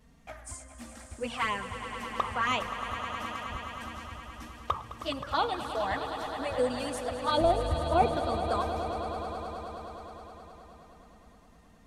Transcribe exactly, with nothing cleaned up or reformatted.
We have five. In column form, we will use the column orthogonal dot.